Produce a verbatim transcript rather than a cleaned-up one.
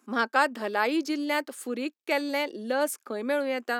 म्हाका धलाई जिल्ल्यांत फुरीक केल्लें लस खंय मेळूं येता?